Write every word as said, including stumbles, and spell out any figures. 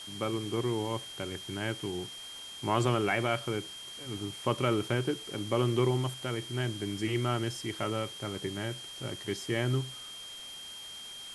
بالون دور وهو في الثلاثينات، ومعظم اللعيبة أخدت الفترة اللي فاتت البالون دور وهم في الثلاثينات. بنزيما، ميسي خدها في الثلاثينات، كريستيانو